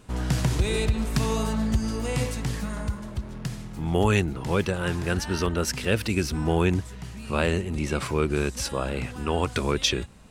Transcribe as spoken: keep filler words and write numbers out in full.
Moin, heute ein ganz besonders kräftiges Moin, weil in dieser Folge zwei Norddeutsche